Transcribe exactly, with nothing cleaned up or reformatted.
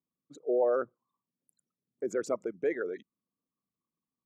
or is there something bigger that